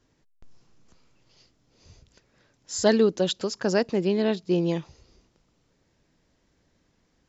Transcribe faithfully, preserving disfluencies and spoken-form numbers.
салют а что сказать на день рождения